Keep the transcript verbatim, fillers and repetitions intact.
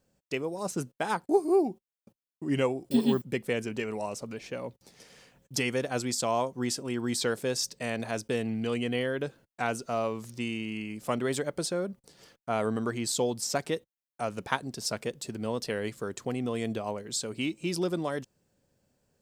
David Wallace is back. Woohoo! You know, we're big fans of David Wallace on this show. David, as we saw, recently resurfaced and has been millionaired as of the fundraiser episode. Uh, remember, he sold Suckit, uh, the patent to Suckit, to the military for twenty million dollars. So he he's living large.